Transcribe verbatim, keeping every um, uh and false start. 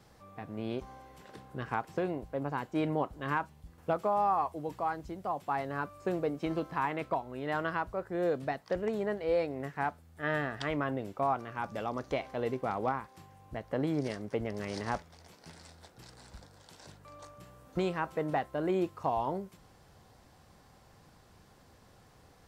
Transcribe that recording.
แบบนี้นะครับซึ่งเป็นภาษาจีนหมดนะครับแล้วก็อุปกรณ์ชิ้นต่อไปนะครับซึ่งเป็นชิ้นสุดท้ายในกล่องนี้แล้วนะครับก็คือแบตเตอรี่นั่นเองนะครับอ่าให้มาหนึ่งก้อนนะครับเดี๋ยวเรามาแกะกันเลยดีกว่าว่าแบตเตอรี่เนี่ยมันเป็นยังไงนะครับนี่ครับเป็นแบตเตอรี่ของ